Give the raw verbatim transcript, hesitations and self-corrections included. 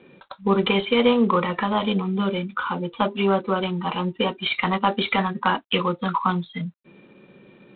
Burgesiaren gorakadaren ondoren, jabetza pribatuaren garrantzia pixkanaka-pixkanaka igotzen joan zen.